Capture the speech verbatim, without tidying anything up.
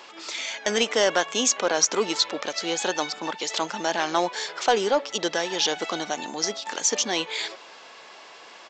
Enrique Batiz po raz drugi współpracuje z Radomską Orkiestrą Kameralną. Chwali rok i dodaje, że wykonywanie muzyki klasycznej